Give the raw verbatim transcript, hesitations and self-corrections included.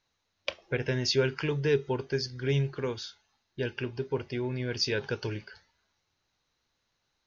Perteneció al Club de Deportes Green Cross y al Club Deportivo Universidad Católica.